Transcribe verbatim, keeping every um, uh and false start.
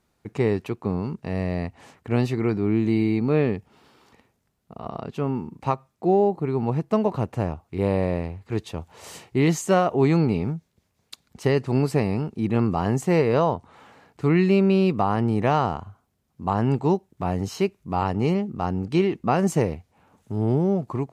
이렇게 조금 예, 그런 식으로 놀림을 어, 좀 받고 그리고 뭐 했던 것 같아요. 예, 그렇죠. 일사오육 님, 제 동생 이름 만세예요. 돌림이 만이라 만국, 만식, 만일, 만길, 만세. 오, 그렇,